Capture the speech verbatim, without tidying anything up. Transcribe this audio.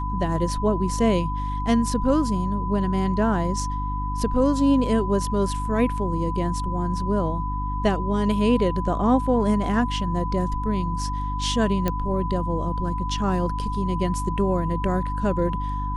That is what we say. And supposing, when a man dies, supposing it was most frightfully against one's will, that one hated the awful inaction that death brings, shutting a poor devil up like a child kicking against the door in a dark cupboard,